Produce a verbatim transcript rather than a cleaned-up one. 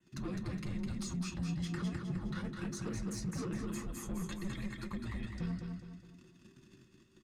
Damit ergeben die Zuständigkeiten und Handlungsgrenzen zu einem Verfolgen direkter Gemälde.